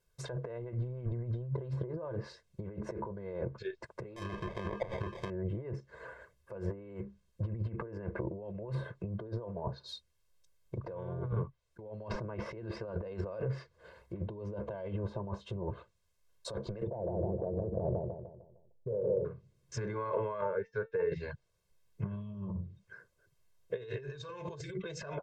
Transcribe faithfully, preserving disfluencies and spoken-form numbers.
estratégia de dividir em três, três horas. Em vez de você comer três dias, fazer, dividir, por exemplo, o almoço em dois almoços. Então, tu almoça mais cedo, sei lá, dez horas, e duas da tarde você almoça de novo. Só que metade. Seria uma, uma estratégia. Hum. Eu só não consigo pensar